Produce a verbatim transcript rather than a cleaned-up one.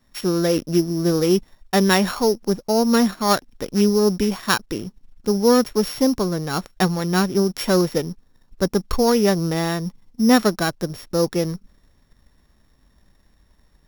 to Lady Lily, and I hope with all my heart that you will be happy." The words were simple enough and were not ill-chosen, but the poor young man never got them spoken.